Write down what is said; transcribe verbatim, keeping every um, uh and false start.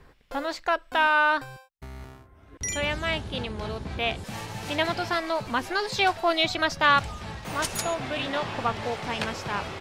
楽しかった。富山駅に戻って源さんのマスの寿司を購入しました。マスとブリの小箱を買いました。